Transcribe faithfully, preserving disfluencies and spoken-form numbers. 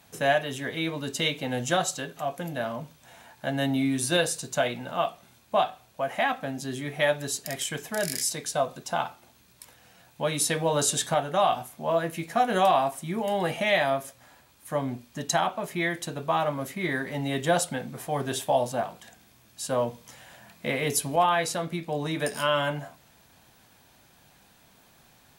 That is, you're able to take and adjust it up and down, and then you use this to tighten up. But what happens is you have this extra thread that sticks out the top. Well, you say, well, let's just cut it off. Well, if you cut it off, you only have from the top of here to the bottom of here in the adjustment before this falls out. So it's why some people leave it on.